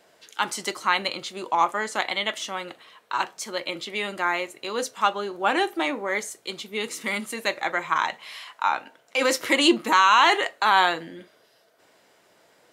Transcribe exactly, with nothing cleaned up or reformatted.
um, to decline the interview offer. So I ended up showing up to the interview, and guys, it was probably one of my worst interview experiences I've ever had. Um, it was pretty bad. Um,